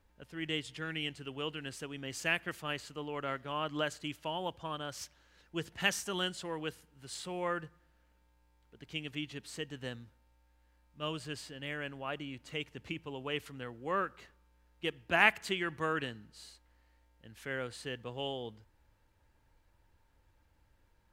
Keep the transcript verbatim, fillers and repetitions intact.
a three days journey into the wilderness that we may sacrifice to the Lord our God, lest he fall upon us with pestilence or with the sword. But the king of Egypt said to them, Moses and Aaron, why do you take the people away from their work? Get back to your burdens. And Pharaoh said, behold,